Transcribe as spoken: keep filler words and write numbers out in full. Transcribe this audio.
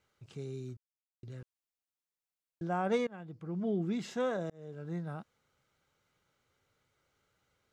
che l'arena di Promovis, eh, l'arena